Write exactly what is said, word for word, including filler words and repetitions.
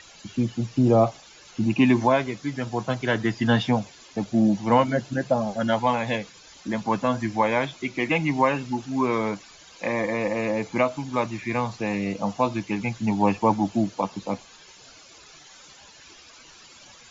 Ici, ici, là, il dit que le voyage est plus important que la destination. C'est pour vraiment mettre, mettre en, en avant eh, l'importance du voyage. Et quelqu'un qui voyage beaucoup euh, eh, eh, eh, fera toute la différence eh, en face de quelqu'un qui ne voyage pas beaucoup. Parce que ça